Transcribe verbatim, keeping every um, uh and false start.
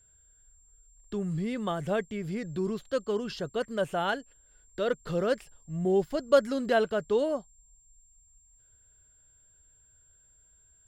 तुम्ही माझा टीव्ही दुरुस्त करू शकत नसाल तर खरंच मोफत बदलून द्याल का तो?